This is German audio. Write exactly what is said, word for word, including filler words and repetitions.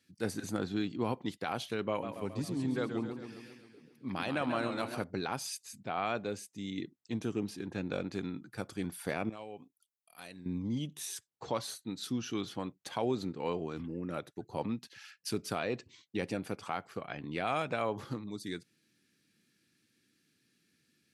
Das ist natürlich überhaupt nicht darstellbar und vor diesem Hintergrund meiner Meinung nach verblasst da, dass die Interimsintendantin Katrin Fernau einen Mietkostenzuschuss von tausend Euro im Monat bekommt zurzeit. Die hat ja einen Vertrag für ein Jahr, da muss ich jetzt